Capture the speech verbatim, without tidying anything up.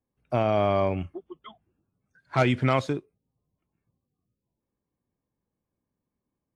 Um, how you pronounce it?